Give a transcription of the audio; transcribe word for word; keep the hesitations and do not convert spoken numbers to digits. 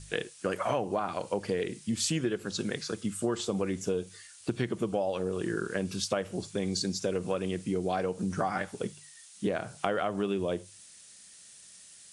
that you're like, oh, wow, okay, you see the difference it makes. Like you force somebody to to pick up the ball earlier and to stifle things instead of letting it be a wide open drive. Like, yeah, I, I really like